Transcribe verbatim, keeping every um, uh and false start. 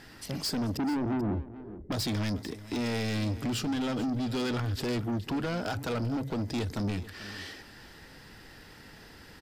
Se mantiene vivo, básicamente. Eh, incluso en el ámbito de la agencia de cultura, hasta las mismas cuantías también.